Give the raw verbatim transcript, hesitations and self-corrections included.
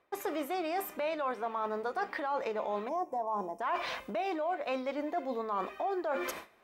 Babası Viserys Baelor zamanında da kral eli olmaya devam eder. Baelor ellerinde bulunan on dört